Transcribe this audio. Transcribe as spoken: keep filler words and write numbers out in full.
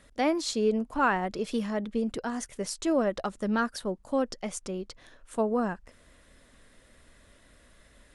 Then she inquired if he had been to ask the steward of the Maxwell Court estate for work.